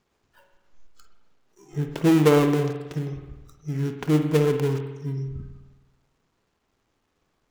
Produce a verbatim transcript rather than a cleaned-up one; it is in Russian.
ютуб барбоскины, ютуб барбоскины.